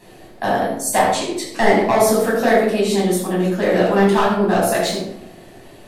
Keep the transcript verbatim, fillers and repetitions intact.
uh, statute. And also for clarification, I just want to be clear that when I'm talking about section